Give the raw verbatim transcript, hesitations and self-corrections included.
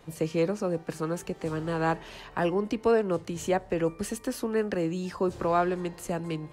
consejeros o de personas que te van a dar algún tipo de noticia, pero pues este es un enredijo y probablemente sean mentiras.